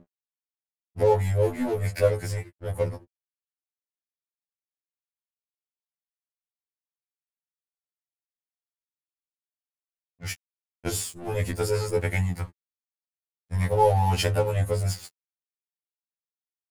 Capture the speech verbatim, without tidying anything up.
Bogi, Bogi, Bogi, claro que sí, me acuerdo. Ush, los muñequitos esos de pequeñito. Tenía como ochenta muñecos de esos.